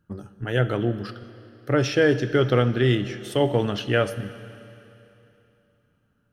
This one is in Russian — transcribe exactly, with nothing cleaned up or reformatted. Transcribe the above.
Моя голубушка. Прощайте, Петр Андреевич, сокол наш ясный.